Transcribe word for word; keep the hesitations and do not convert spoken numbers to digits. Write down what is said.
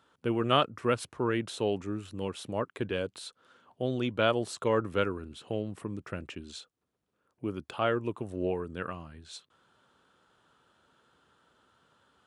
They were not dress parade soldiers nor smart cadets, only battle-scarred veterans home from the trenches, with a tired look of war in their eyes.